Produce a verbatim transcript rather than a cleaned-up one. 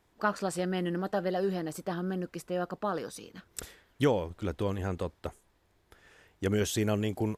Kaksi lasia mennyt, niin mä otan vielä yhden, sitähän on mennytkin sitten jo aika paljon siinä. Joo, kyllä tuo on ihan totta. Ja myös siinä on niin kuin